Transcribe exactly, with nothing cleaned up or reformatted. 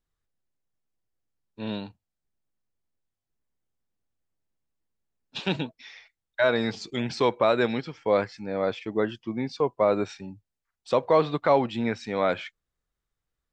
Hum. Cara, ens- o ensopado é muito forte, né? Eu acho que eu gosto de tudo ensopado, assim. Só por causa do caldinho, assim, eu acho.